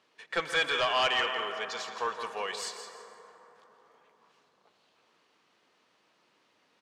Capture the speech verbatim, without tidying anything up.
Comes into the audio booth and just records the voice.